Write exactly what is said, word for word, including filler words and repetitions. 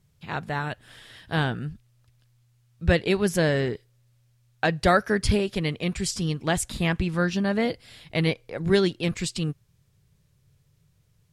have that. Um, but it was a a darker take and an interesting, less campy version of it, and a really interesting